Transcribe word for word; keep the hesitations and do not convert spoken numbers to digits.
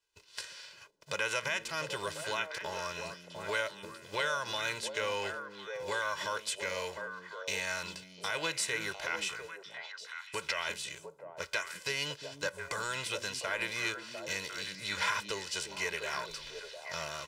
But as I've had time to reflect on where where our minds go, where our hearts go, and I would say your passion, what drives you, like that thing that burns within inside of you, and you have to just get it out. Um,